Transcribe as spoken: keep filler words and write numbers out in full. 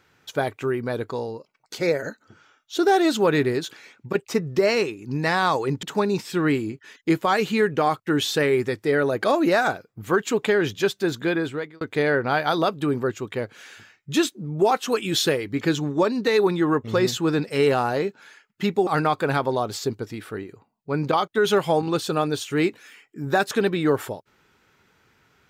satisfactory medical care. So that is what it is. But today, now in twenty-three, if I hear doctors say that they're like, oh, yeah, virtual care is just as good as regular care, and I, I love doing virtual care, just watch what you say, because one day when you're replaced mm-hmm. with an A I, people are not going to have a lot of sympathy for you. When doctors are homeless and on the street, that's going to be your fault.